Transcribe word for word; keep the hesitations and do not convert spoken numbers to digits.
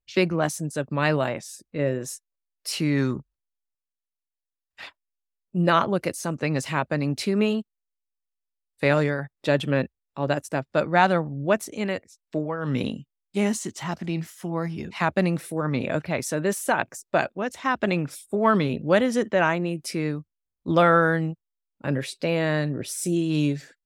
big lessons of my life is to not look at something as happening to me, failure, judgment, all that stuff, but rather what's in it for me. Yes, it's happening for you. Happening for me. Okay, so this sucks, but what's happening for me? What is it that I need to learn, understand, receive,